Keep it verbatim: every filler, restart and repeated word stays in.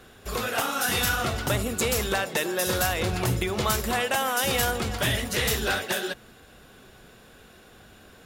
पंहिंजे लाडल लाइ मुंडियूं मां घड़ायां पंहिंजे लाडल